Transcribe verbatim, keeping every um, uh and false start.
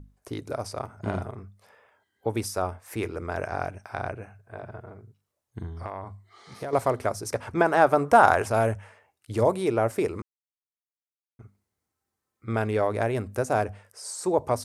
tidlösa. Mm. Um, och vissa filmer är, är uh, mm. ja, i alla fall klassiska. Men även där, så här, jag gillar film. Men jag är inte så här så pass